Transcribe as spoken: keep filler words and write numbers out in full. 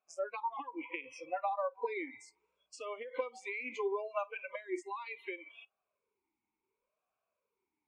They're not our ways, and they're not our plans. So here comes the angel rolling up into Mary's life, and